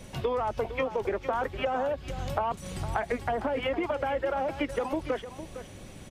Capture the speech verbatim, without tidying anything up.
दो आतंकियों को गिरफ्तार किया है। ऐसा ये भी बताया जा रहा है कि जम्मू कश्मीर